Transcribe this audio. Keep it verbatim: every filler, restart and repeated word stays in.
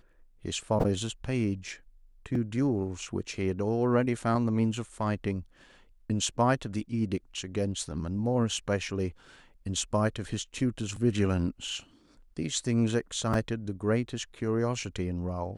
His follows as page, two duels which he had already found the means of fighting, in spite of the edicts against them, and more especially in spite of his tutor's vigilance. These things excited the greatest curiosity in Raoul.